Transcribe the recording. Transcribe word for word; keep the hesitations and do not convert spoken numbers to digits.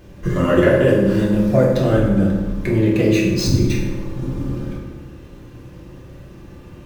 Okay. And then a part-time uh, communications teacher.